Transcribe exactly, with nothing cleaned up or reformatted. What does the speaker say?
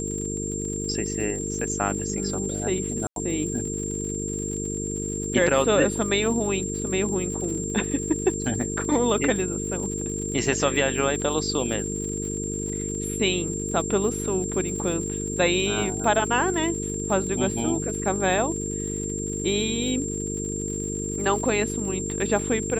Não sei se você sabe, assim, só pra... Não sei se sei. E pra eu, sou, outro... eu sou meio ruim, sou meio ruim com, com localização. E... e você só viajou aí pelo sul mesmo? Sim, só pelo sul, por enquanto. Daí, ah. Paraná, né? Foz do Iguaçu, uhum. Cascavel. E... não conheço muito. Eu já fui pra...